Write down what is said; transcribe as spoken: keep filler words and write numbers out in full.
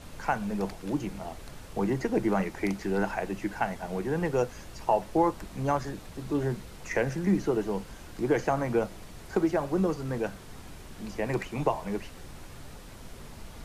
看那个湖景啊，我觉得这个地方也可以值得孩子去看一看。我觉得那个草坡，你要是都是全是绿色的时候，有点像那个，特别像 Windows 那个以前那个屏保那个屏。